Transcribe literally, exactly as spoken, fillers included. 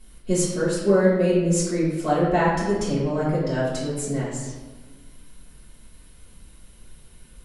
His first word made Miss Greeb flutter back to the table like a dove to its nest.